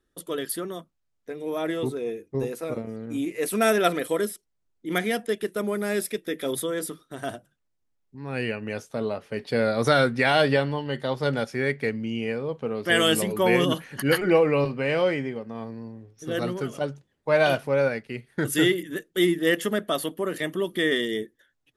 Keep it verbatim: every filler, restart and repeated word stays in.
los colecciono. Tengo varios de, de esa. Súper. Y es una de las mejores. Imagínate qué tan buena es que te causó eso. No, y a mí hasta la fecha, o sea, ya, ya no me causan así de que miedo, pero sí Pero es los ven, incómodo. lo, lo- los veo y digo, no, no, sa- salte, Bueno, salte, fuera, fuera de aquí. sí, de- y de hecho me pasó, por ejemplo, que